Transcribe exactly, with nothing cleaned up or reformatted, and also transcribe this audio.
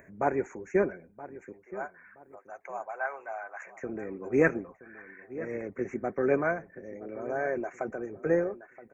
barrios funcionan, barrios funcionan. Los datos avalan la, la gestión del gobierno. El principal problema en Granada es la falta de empleo